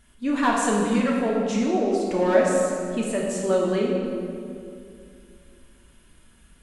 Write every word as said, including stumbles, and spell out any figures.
"You have some beautiful jewels, Doris," he said slowly.